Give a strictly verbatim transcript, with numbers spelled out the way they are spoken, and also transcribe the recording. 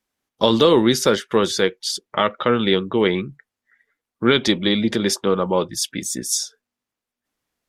Although research projects are currently ongoing, relatively little is known about this species.